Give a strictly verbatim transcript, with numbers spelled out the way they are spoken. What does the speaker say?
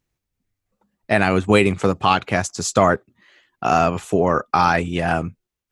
and I was waiting for the podcast to start uh, before I um,